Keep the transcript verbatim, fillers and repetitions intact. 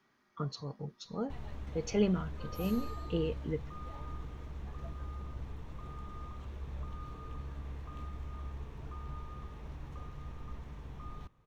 entre autres, le télémarketing et le